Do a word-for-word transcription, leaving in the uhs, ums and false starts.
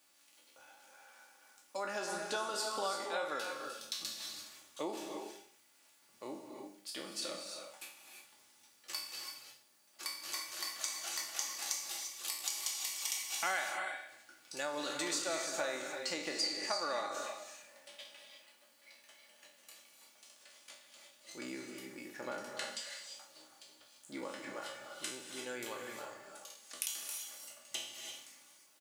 Oh, it has the dumbest plug ever. Oh, oh, oh, oh, it's doing stuff. Alright, now will it do stuff if I take its cover off? Will you, will you come out? You want to come out. You, you know you want to come out.